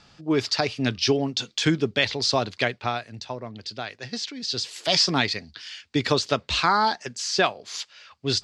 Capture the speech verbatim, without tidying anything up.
worth taking a jaunt to the battle site of Gate Pa in Tauranga today. The history is just fascinating because the pa itself was